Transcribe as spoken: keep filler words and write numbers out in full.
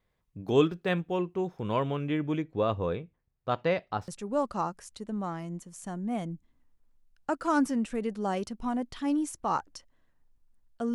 gold টেম্পলটো সোণৰ মন্দিৰ বুলি কোৱা হয় তাতে আছে Mister Wilcox to the minds of some men, a concentrated light upon a tiny spot,